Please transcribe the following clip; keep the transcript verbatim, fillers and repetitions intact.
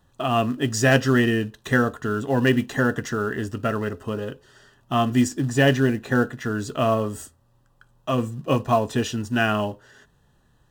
um, exaggerated characters, or maybe caricature is the better way to put it. Um, these exaggerated caricatures of of of politicians now,